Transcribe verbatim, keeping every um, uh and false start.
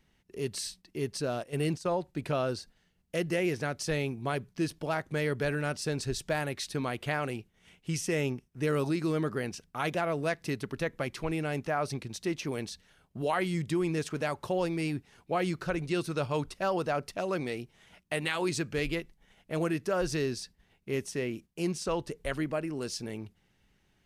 it's it's uh, an insult because Ed Day is not saying my this black mayor better not send Hispanics to my county. He's saying they're illegal immigrants. I got elected to protect my twenty-nine thousand constituents. Why are you doing this without calling me? Why are you cutting deals with a hotel without telling me? And now he's a bigot. And what it does is it's a insult to everybody listening.